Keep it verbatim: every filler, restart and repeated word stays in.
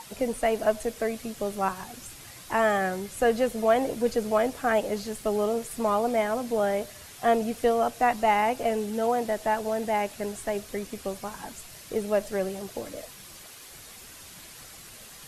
can save up to three people's lives. Um, so just one, which is one pint, is just a little small amount of blood. Um, you fill up that bag, and knowing that that one bag can save three people's lives is what's really important.